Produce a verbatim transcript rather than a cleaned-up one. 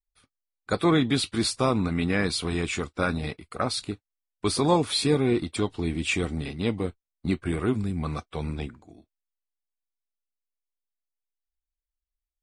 который, беспрестанно меняя свои очертания и краски, посылал в серое и теплое вечернее небо непрерывный монотонный гул.